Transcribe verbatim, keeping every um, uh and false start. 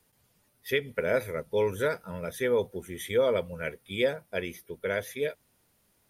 Sempre es recolza en la seva oposició a la monarquia, aristocràcia.